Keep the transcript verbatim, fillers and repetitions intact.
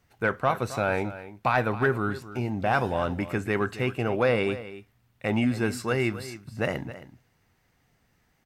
They're prophesying by the rivers in Babylon because they were taken away and used as slaves then.